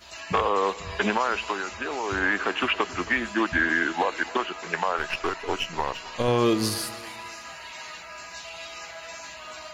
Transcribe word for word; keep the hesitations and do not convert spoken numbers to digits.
э, понимаю, что я делаю, и хочу, чтобы другие люди в Латвии тоже понимали, что это очень важно.